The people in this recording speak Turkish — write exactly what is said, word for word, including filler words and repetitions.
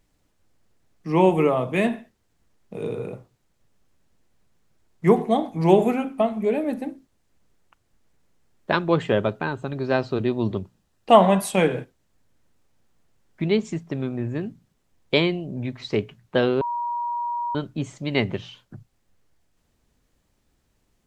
Rover abi. Ee, yok lan. Rover'ı ben göremedim. Sen boş ver bak, ben sana güzel soruyu buldum. Tamam, hadi söyle. Güneş sistemimizin en yüksek dağının ismi nedir?